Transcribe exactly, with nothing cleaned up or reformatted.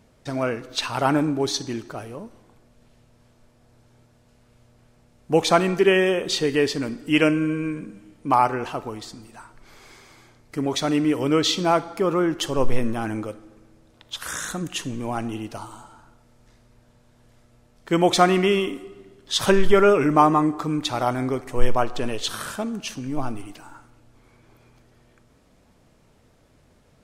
생활 잘하는 모습일까요? 목사님들의 세계에서는 이런 말을 하고 있습니다. 그 목사님이 어느 신학교를 졸업했냐는 것 참 중요한 일이다. 그 목사님이 설교를 얼마만큼 잘하는 것 교회 발전에 참 중요한 일이다.